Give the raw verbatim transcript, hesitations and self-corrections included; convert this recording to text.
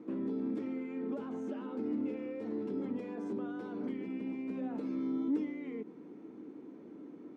Ты в глаза мне не смотри.